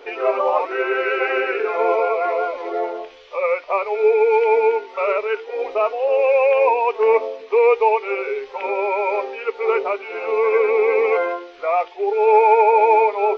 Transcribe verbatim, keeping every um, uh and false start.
La couronne au